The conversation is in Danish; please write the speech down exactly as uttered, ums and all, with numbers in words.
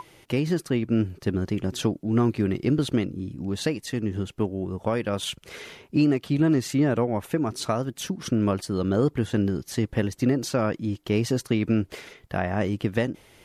Gazastriben, det meddeler to unavngivne embedsmænd i U S A til nyhedsbureauet Reuters. En af kilderne siger, at over femogtredive tusind måltider mad blev sendt ned til palæstinensere i Gazastriben. Der er ikke vand